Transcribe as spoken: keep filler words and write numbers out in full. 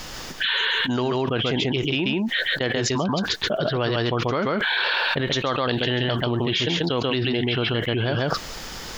Node version eighteen, that is must, otherwise it won't work, and it's not mentioned in documentation, so please make sure that you have.